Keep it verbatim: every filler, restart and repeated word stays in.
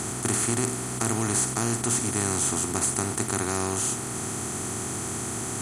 Prefiere árboles altos y densos, bastante cargados.